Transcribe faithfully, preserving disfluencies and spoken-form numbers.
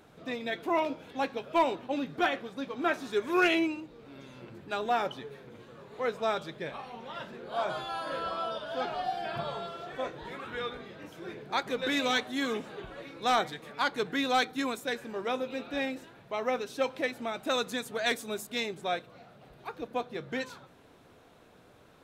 Thing that chrome like a phone, only backwards, leave a message and ring. Mm. Now Logic, where's Logic at? Uh-oh, Logic. Logic. Oh. Fuck. Fuck. In the building. I could be like you, Logic. I could be like you and say some irrelevant things, but I'd rather showcase my intelligence with excellent schemes like, I could fuck your bitch